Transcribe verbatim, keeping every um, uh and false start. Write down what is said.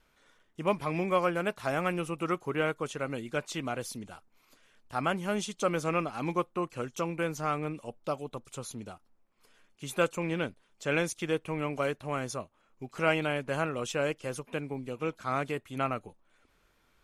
이번 방문과 관련해 다양한 요소들을 고려할 것이라며 이같이 말했습니다. 다만 현 시점에서는 아무것도 결정된 사항은 없다고 덧붙였습니다. 기시다 총리는 젤렌스키 대통령과의 통화에서 우크라이나에 대한 러시아의 계속된 공격을 강하게 비난하고